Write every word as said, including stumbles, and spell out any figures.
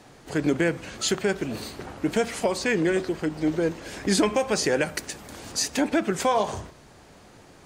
Prix Nobel, ce peuple, le peuple français mérite le prix Nobel. Ils n'ont pas passé à l'acte. C'est un peuple fort.